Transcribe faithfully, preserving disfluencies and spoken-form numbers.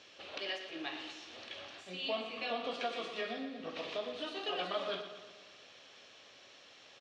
de las primarias. Sí, ¿Cuántos, sí, ¿Cuántos casos tienen reportados? Nosotros además de